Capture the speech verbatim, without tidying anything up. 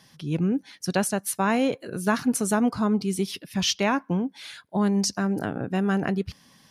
geben, sodass da zwei Sachen zusammenkommen, die sich verstärken. Und ähm, wenn man an die